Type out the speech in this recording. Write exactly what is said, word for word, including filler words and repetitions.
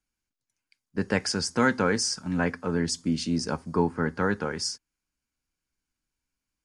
The Texas tortoise, unlike other species of gopher tortoise.